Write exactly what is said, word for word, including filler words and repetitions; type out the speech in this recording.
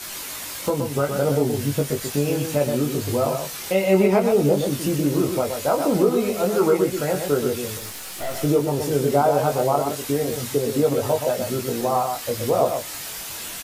from Brent Venables' defensive scheme, Ted Ruth as well. And, and we haven't even mentioned T B Ruth. Like, that was a really underrated transfer addition to the Oklahoma City. The guy that has a lot of experience is going to be able to help that group a lot as well.